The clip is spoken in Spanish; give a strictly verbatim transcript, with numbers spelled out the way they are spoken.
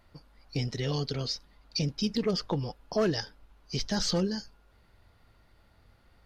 entre otros, en títulos como "Hola, ¿estás sola?